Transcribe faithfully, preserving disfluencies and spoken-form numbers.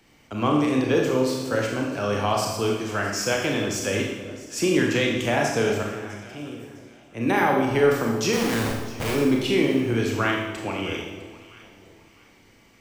Among the individuals, freshman Ellie Hassefluke is ranked second in the state, senior Jaden Casto is ranked nineteenth, and now we hear from junior Haley McCune, who is ranked twenty-eighth.